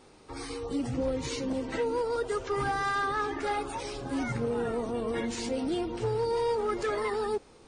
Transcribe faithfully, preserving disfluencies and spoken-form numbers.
И больше не буду плакать, и больше не буду.